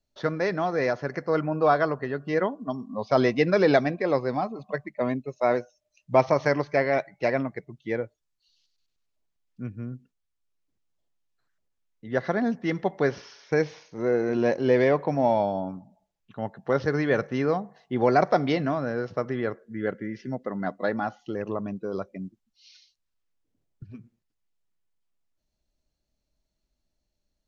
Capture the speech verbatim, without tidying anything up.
opción de, ¿no? De hacer que todo el mundo haga lo que yo quiero, ¿no? O sea, leyéndole la mente a los demás, es prácticamente, sabes, vas a hacerlos que, haga, que hagan lo que tú quieras. Ujú. Y viajar en el tiempo, pues, es, eh, le, le veo como, como que puede ser divertido. Y volar también, ¿no? Debe estar divier- divertidísimo, pero me atrae más leer la mente de la gente.